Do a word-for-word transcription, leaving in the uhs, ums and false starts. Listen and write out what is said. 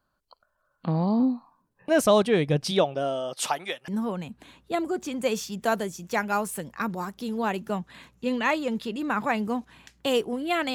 哦，那时候就有一个基隆的船员，很好呢。要不过真侪时代就是真够算，啊无要紧，我跟你讲，用来用去，你嘛发现讲，哎、欸，有影呢，